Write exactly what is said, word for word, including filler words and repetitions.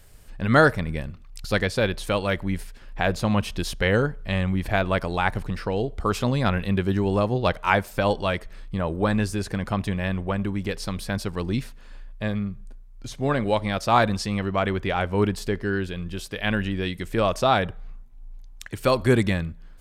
an American again. Because like I said, it's felt like we've had so much despair and we've had like a lack of control personally on an individual level. Like I've felt like, you know, when is this going to come to an end? When do we get some sense of relief? And this morning walking outside and seeing everybody with the I voted stickers and just the energy that you could feel outside, it felt good again